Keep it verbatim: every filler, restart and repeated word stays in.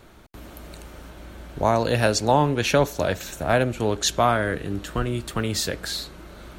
While it has long the shelf life, the items will expire in twenty twenty-six.